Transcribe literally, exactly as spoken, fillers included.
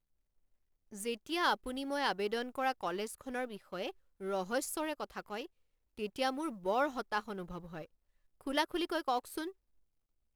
যেতিয়া আপুনি মই আৱেদন কৰা কলেজখনৰ বিষয়ে ৰহস্যৰে কথা কয় তেতিয়া মোৰ বৰ হতাশ অনুভৱ হয়। খোলাখুলিকৈ কওকচোন